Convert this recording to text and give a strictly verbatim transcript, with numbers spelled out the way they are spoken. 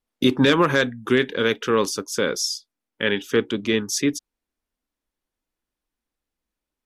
It never had great electoral success, and it failed to gain seats.